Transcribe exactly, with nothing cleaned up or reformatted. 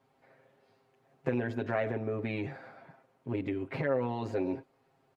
Then there's the drive-in movie. We do carols and